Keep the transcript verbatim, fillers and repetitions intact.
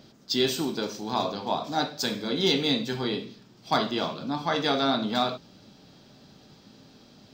结束的符号的话，那整个页面就会坏掉了。那坏掉当然你要